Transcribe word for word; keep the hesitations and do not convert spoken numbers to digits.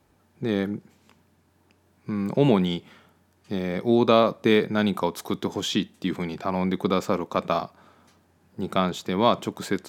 で、うん、主に、えー、オーダーで何かを作ってほしいっていうふうに頼んでくださる方に関しては直接